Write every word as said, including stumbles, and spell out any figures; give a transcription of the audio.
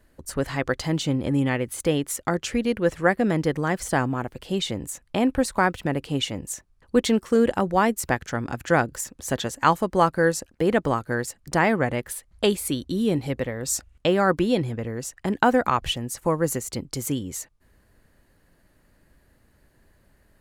with hypertension in the United States are treated with recommended lifestyle modifications and prescribed medications, which include a wide spectrum of drugs such as alpha blockers, beta blockers, diuretics, A C E inhibitors, A R B inhibitors, and other options for resistant disease.